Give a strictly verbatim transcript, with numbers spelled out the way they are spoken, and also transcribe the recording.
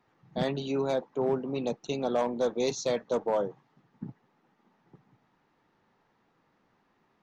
"And you have told me nothing along the way," said the boy.